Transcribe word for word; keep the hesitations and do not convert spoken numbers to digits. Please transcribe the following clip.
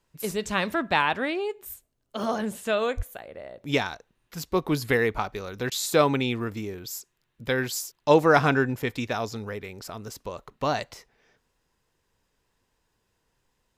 Is it time for bad reads? Oh, I'm so excited. Yeah, this book was very popular. There's so many reviews. There's over one hundred fifty thousand ratings on this book, but